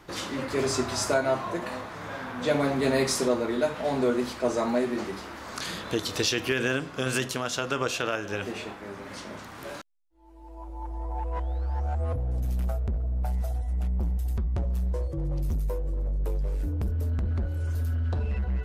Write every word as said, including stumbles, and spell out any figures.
İlk yarı sekiz tane attık. Cemal'in gene ekstralarıyla on dörde iki kazanmayı bildik. Peki teşekkür ederim. Önümüzdeki maçlarda başarılar dilerim. Teşekkür ederim.